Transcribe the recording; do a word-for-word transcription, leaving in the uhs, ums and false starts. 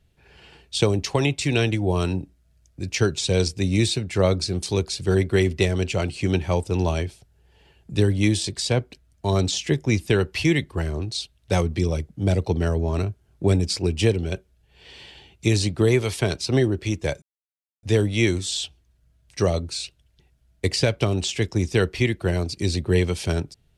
So in twenty-two ninety-one, the church says the use of drugs inflicts very grave damage on human health and life. Their use, except on strictly therapeutic grounds, that would be like medical marijuana, when it's legitimate, is a grave offense. Let me repeat that. Their use, drugs, except on strictly therapeutic grounds, is a grave offense.